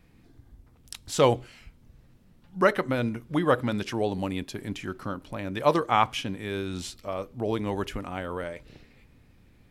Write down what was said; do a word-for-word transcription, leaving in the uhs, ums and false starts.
So recommend we recommend that you roll the money into, into your current plan. The other option is uh, rolling over to an I R A.